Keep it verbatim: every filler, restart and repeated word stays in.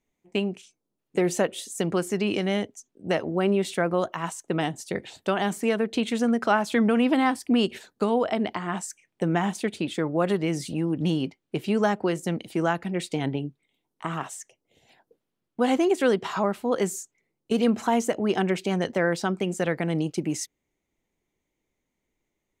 I think there's such simplicity in it that when you struggle, ask the master. Don't ask the other teachers in the classroom. Don't even ask me. Go and ask the master teacher what it is you need. If you lack wisdom, if you lack understanding, ask. What I think is really powerful is it implies that we understand that there are some things that are going to need to be